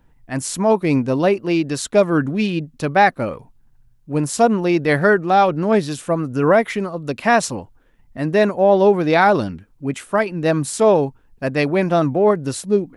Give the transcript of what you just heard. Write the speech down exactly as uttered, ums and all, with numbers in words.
and smoking the lately discovered weed, tobacco, when suddenly they heard loud noises from the direction of the castle, and then all over the island, which frightened them so that they went on board the sloop